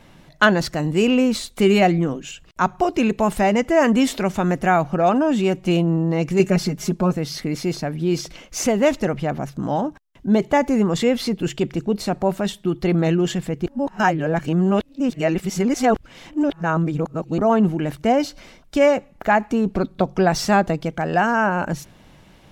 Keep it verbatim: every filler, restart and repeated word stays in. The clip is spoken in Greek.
Άννα Σκανδήλης, Real News. Από ό,τι λοιπόν φαίνεται, αντίστροφα μετρά ο χρόνος για την εκδίκαση της υπόθεσης Χρυσής Αυγής σε δεύτερο πια βαθμό, μετά τη δημοσίευση του σκεπτικού της απόφασης του τριμελούς εφετείου πρώην βουλευτές και κάτι πρωτοκλασσάτα και καλά